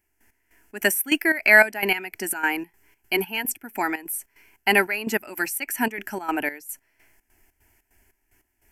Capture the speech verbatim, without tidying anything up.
With a sleeker aerodynamic design, enhanced performance, and a range of over six hundred kilometers,